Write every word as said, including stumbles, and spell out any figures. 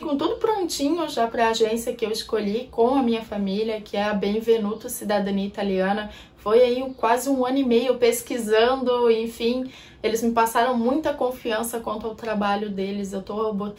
Com tudo prontinho já para a agência que eu escolhi com a minha família, que é a Benvenuto Cidadania Italiana. Foi aí quase um ano e meio pesquisando, enfim, eles me passaram muita confiança quanto ao trabalho deles. Eu tô